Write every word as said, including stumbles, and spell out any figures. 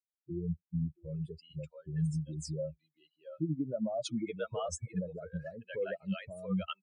und die tollen Destinationen, die wir hier zugegebenermaßen in der gleichen Reihenfolge anfahren.